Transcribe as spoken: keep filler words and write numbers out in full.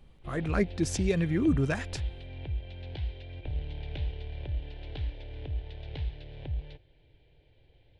I'd like to see any of you do that.